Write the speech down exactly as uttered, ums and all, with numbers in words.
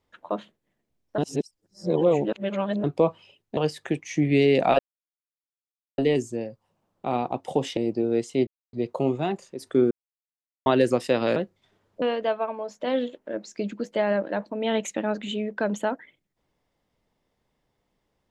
prof. Ah, c'est c'est ouais, on mais genre énorme. Pas. Alors, est-ce que tu es à l'aise euh, à approcher, de essayer de les convaincre? Est-ce que tu es à l'aise à faire euh, Euh, d'avoir mon stage, euh, parce que du coup, c'était la, la première expérience que j'ai eue comme ça.